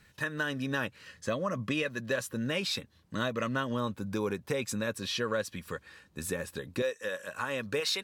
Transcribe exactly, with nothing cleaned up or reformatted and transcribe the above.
ten ninety-nine. So I want to be at the destination, all right, but I'm not willing to do what it takes, and that's a sure recipe for disaster. Good, uh, high ambition,